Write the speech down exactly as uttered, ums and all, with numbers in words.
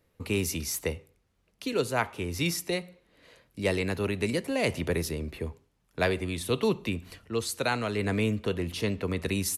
che esiste. Chi lo sa che esiste? Gli allenatori degli atleti, per esempio. L'avete visto tutti, lo strano allenamento del centometrista